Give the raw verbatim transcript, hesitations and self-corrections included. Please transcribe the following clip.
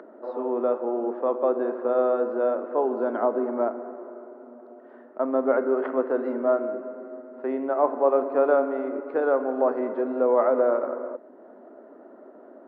ورسوله فقد فاز فوزا عظيما. أما بعد، إخوة الإيمان، فإن أفضل الكلام كلام الله جل وعلا،